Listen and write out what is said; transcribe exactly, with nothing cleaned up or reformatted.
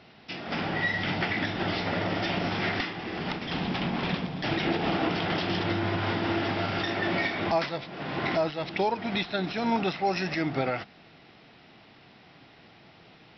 А за, а за второто дистанционно да сложа джъмпера.